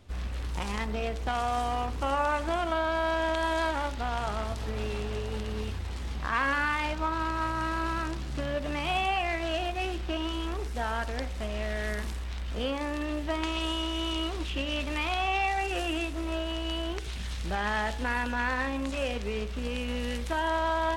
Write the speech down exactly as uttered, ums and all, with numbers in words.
And it's all for the love of thee. I once could marry the king's daughter fair. In vain she'd married me, but my mind did refuse.